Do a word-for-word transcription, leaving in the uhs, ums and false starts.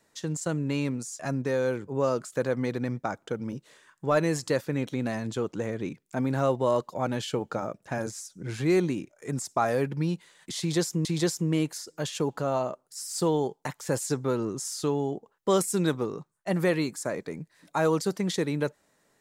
some names and their works that have made an impact on me. One is definitely Nayanjot Lahiri. I mean, her work on Ashoka has really inspired me. She just she just makes Ashoka so accessible, so personable, and very exciting. I also think Shireen